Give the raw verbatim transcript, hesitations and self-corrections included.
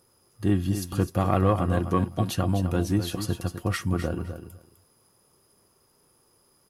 Davis prépare alors un album entièrement basé sur cette approche modale.